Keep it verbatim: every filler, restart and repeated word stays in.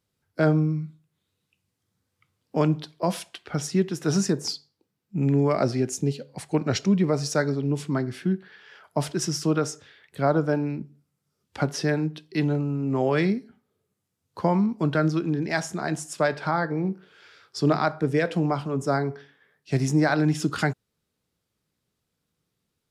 Ähm, und oft passiert es, das ist jetzt nur, also jetzt nicht aufgrund einer Studie, was ich sage, sondern nur für mein Gefühl, oft ist es so, dass gerade wenn PatientInnen neu kommen und dann so in den ersten ein, zwei Tagen so eine Art Bewertung machen und sagen, ja, die sind ja alle nicht so krank.